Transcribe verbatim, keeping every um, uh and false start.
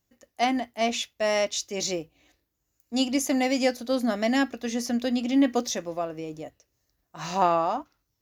N Š P čtyři. Nikdy jsem nevěděl, co to znamená, protože jsem to nikdy nepotřeboval vědět. Aha,